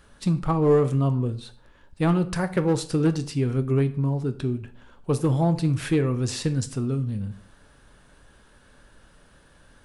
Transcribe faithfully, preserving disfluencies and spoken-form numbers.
power of numbers, the unattackable stolidity of a great multitude, was the haunting fear of a sinister loneliness.